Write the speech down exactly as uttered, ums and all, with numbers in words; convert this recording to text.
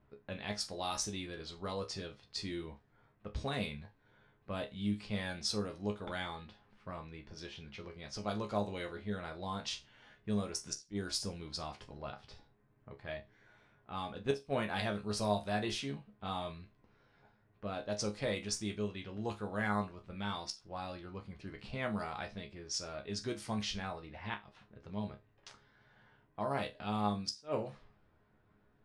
an x velocity that is relative to the plane, but you can sort of look around from the position that you're looking at. So if I look all the way over here and I launch, you'll notice the sphere still moves off to the left. Okay. Um, at this point, I haven't resolved that issue, um, but that's okay. Just the ability to look around with the mouse while you're looking through the camera, I think, is uh, is good functionality to have at the moment. All right. Um, so